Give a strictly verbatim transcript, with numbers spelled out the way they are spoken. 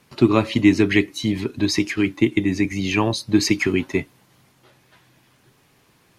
Cartographie des objectifs de sécurité et des exigences de sécurité.